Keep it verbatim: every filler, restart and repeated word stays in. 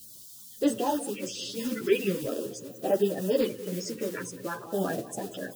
This galaxy has huge radio waves that are being emitted from the supermassive black hole at its center.